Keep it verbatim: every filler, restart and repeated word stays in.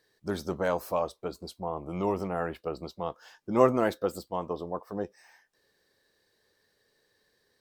There's the Belfast businessman, the Northern Irish businessman. The Northern Irish businessman doesn't work for me.